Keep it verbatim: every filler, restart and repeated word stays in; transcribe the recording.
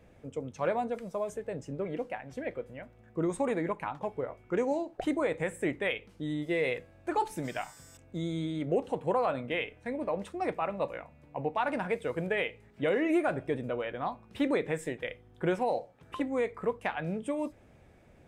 좀 저렴한 제품 써봤을 땐 진동이 이렇게 안 심했거든요. 그리고 소리도 이렇게 안 컸고요. 그리고 피부에 댔을 때 이게 뜨겁습니다. 이 모터 돌아가는 게 생각보다 엄청나게 빠른가 봐요. 아, 뭐 빠르긴 하겠죠. 근데 열기가 느껴진다고 해야 되나? 피부에 댔을 때. 그래서 피부에 그렇게 안 좋...